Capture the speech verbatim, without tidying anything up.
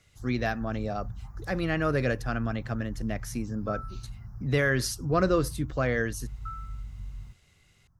free that money up. I mean, I know they got a ton of money coming into next season, but there's one of those two players